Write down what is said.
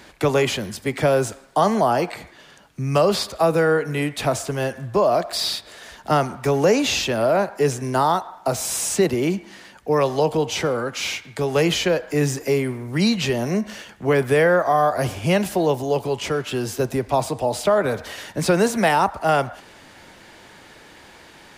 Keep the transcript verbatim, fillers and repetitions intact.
Galatians, because unlike most other New Testament books, um, Galatia is not a city or a local church. Galatia is a region where there are a handful of local churches that the Apostle Paul started. And so in this map, um,